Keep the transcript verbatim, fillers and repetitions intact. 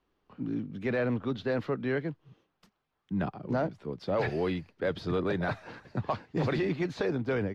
Get Adam's goods down for it, do you reckon? No, I wouldn't no? have thought so. Or you, absolutely no. What do you, you can see them doing it.